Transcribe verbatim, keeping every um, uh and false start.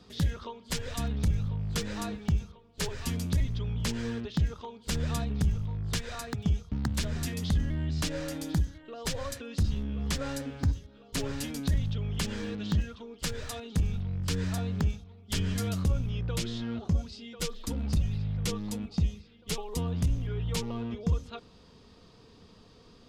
时候最爱你，最爱你。我听这种音乐的时候最爱你，最爱你。上天实现了我的心愿。我听这种音乐的时候最爱你，最爱你。音乐和你都是我呼吸的空气的空气。有了音乐，有了你，我才。